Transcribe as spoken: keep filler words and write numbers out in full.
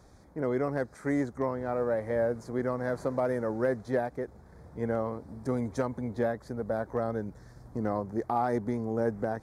You know, we don't have trees growing out of our heads. We don't have somebody in a red jacket, you know, doing jumping jacks in the background and, you know, the eye being led back